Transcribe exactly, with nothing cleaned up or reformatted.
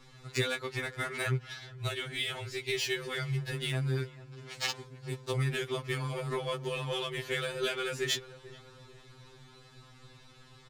Kérlek, akinek nem, nem, nagyon hülye hangzik és olyan, mint egy ilyen, mit tudom, időklapja rovatból valamiféle levelezés.